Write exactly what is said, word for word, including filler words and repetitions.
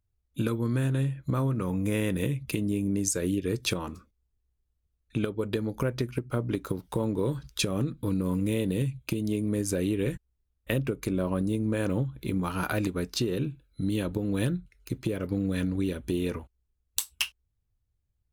lobo mene ma onong ngene ki nying ni Zaire con. Lobo Democratic Republic of Congo con onong ngene ki nying me Zaire, ento kiloko nying meno i mwaka alip acel mia abungwen ki pyera abungwen wi abiro.